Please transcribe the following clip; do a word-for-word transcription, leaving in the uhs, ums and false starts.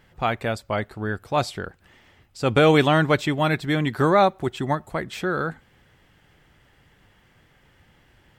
podcast by Career Cluster. So, Bill, we learned what you wanted to be when you grew up, which you weren't quite sure.